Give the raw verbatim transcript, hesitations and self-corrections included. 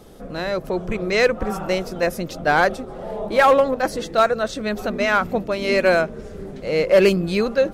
Né? Eu fui o primeiro presidente dessa entidade e ao longo dessa história nós tivemos também a companheira é, Helenilda,